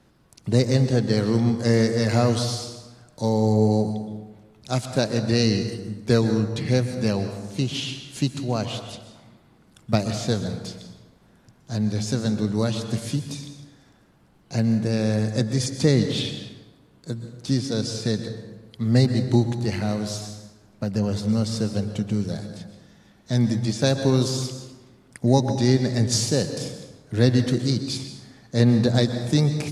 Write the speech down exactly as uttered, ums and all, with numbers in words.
they entered a room, a, a house, or after a day, they would have their fish, feet washed by a servant. And the servant would wash the feet. And uh, at this stage, uh, Jesus said, maybe book the house, but there was no servant to do that. And the disciples walked in and sat, ready to eat. And I think